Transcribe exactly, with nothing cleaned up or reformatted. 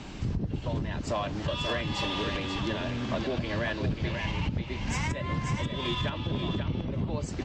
gone outside and got drenched and would have been, you know, like walking around with a big, big set of woolly jumper, woolly jumper. But of course, if